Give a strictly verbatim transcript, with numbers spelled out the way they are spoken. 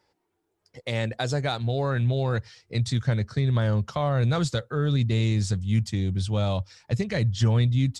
And as I got more and more into kind of cleaning my own car, and that was the early days of YouTube as well. I think I joined YouTube